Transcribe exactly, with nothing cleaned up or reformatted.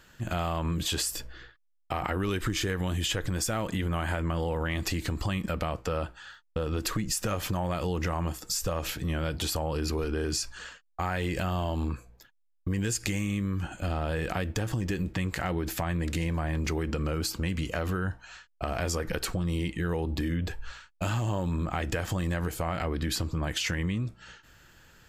Um, it's just, uh, I really appreciate everyone who's checking this out, even though I had my little ranty complaint about the, the, the tweet stuff and all that little drama th- stuff. You know, that just all is what it is. I, um, I mean, this game, uh, I definitely didn't think I would find the game I enjoyed the most, maybe ever, uh, as like a twenty-eight year old dude. Um, I definitely never thought I would do something like streaming.